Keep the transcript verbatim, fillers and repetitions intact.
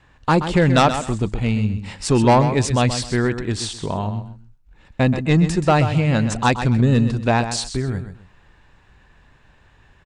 I care not for the pain, so long as my spirit is strong, and into thy hands I commend that spirit.